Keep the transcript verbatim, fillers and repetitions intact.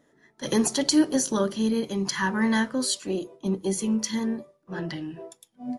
The institute is located in Tabernacle Street in Islington, London.